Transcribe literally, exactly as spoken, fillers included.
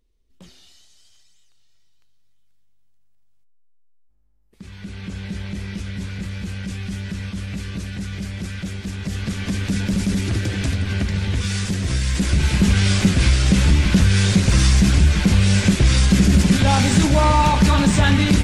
Love is a walk on a sandy